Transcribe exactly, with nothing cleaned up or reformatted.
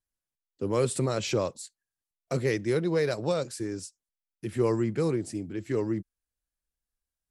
the most amount of shots. Okay, the only way that works is if you're a rebuilding team, but if you're a re